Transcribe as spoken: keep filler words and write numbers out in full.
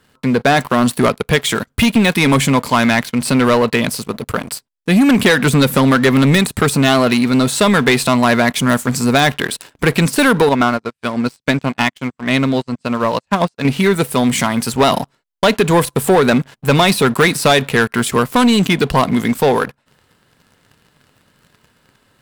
in the backgrounds throughout the picture, peaking at the emotional climax when Cinderella dances with the prince. The human characters in the film are given immense personality, even though some are based on live-action references of actors, but a considerable amount of the film is spent on action from animals in Cinderella's house, and here the film shines as well. Like the dwarfs before them, the mice are great side characters who are funny and keep the plot moving forward.